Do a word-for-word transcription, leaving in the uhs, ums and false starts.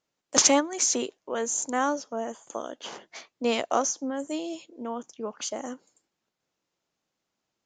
The family seat was Snelsworth Lodge, near Osmothy, North Yorkshire.